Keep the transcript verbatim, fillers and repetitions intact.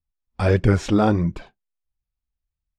Altes Land.